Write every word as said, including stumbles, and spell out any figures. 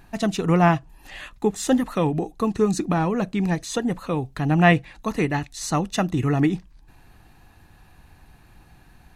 hai trăm triệu đô la. Cục Xuất nhập khẩu Bộ Công Thương dự báo là kim ngạch xuất nhập khẩu cả năm nay có thể đạt sáu trăm tỷ đô la Mỹ.